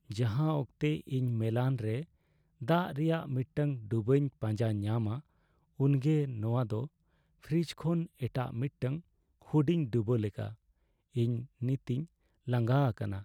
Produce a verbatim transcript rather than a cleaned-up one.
ᱡᱟᱦᱟᱸ ᱚᱠᱛᱮ ᱤᱧ ᱢᱮᱞᱟᱱ ᱨᱮ ᱫᱟᱜ ᱨᱮᱭᱟᱜ ᱢᱤᱫᱴᱟᱝ ᱰᱩᱵᱟᱹᱧ ᱯᱟᱸᱡᱟ ᱧᱟᱢᱟ ᱩᱱᱜᱮ ᱱᱚᱶᱟ ᱫᱚ ᱯᱷᱨᱤᱡᱽ ᱠᱷᱚᱱ ᱮᱴᱟᱜ ᱢᱤᱫᱴᱟᱝ ᱦᱩᱰᱤᱧ ᱰᱩᱵᱟᱹ ᱞᱮᱠᱟ ᱾ ᱤᱧ ᱱᱤᱛᱤᱧ ᱞᱟᱸᱜᱟ ᱟᱠᱟᱱᱟ !